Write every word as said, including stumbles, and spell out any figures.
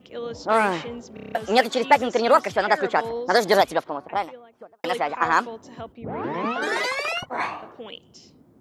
Нет, через пять минут тренировка, все, надо отключаться. Надо же держать себя в тонусе, правильно? На связи, ага.